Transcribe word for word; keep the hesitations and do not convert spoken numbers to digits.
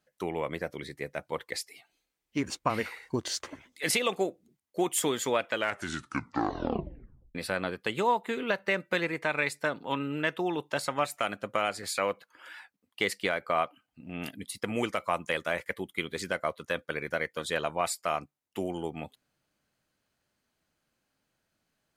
Tervetuloa, mitä tulisi tietää podcastiin. Kiitos paljon kutsusta. Silloin kun kutsuin sua, että lähtisitkö niin sanoit, että joo, kyllä temppeliritareista on ne tullut tässä vastaan, että pääasiassa olet keskiaikaa mm, nyt sitten muilta kanteilta ehkä tutkinut ja sitä kautta temppeliritarit on siellä vastaan tullut, mutta